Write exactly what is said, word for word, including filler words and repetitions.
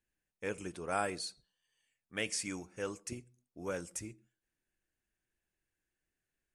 early to rise, makes you healthy, wealthy,